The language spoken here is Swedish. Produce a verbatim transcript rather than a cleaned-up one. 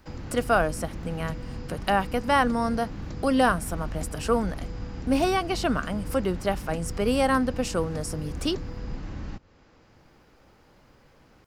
bättre förutsättningar för ett ökat välmående och lönsamma prestationer. Med Hej Engagemang får du träffa inspirerande personer som ger tips